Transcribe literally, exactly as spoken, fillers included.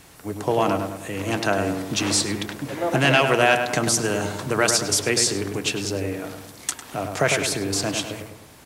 We pull on a, a anti-G suit, and then over that comes the, the rest of the spacesuit, which is a, a pressure suit, essentially.